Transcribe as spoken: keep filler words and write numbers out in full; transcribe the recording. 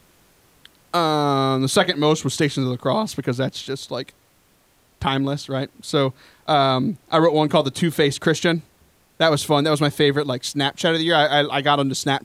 Um, the second most was Stations of the Cross, because that's just like timeless, right? So um, I wrote one called The Two-Faced Christian. That was fun. That was my favorite like Snapchat of the year. I, I, I got onto Snapchat